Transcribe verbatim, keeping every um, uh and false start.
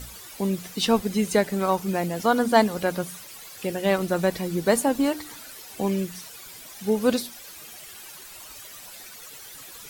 Und ich hoffe, dieses Jahr können wir auch mehr in der Sonne sein oder dass generell unser Wetter hier besser wird. Und wo würdest